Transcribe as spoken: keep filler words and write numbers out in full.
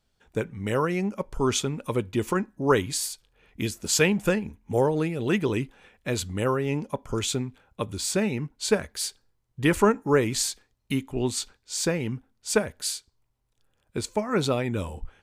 that marrying a person of a different race is the same thing, morally and legally, as marrying a person of the same sex. Different race equals same sex. As far as I know,